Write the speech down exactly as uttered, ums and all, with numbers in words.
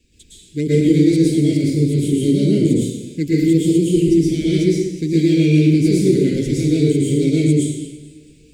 La autoridad escolar con sus ciudadanos, entre los usos principales señala la alimentación de la capacidad de los ciudadanos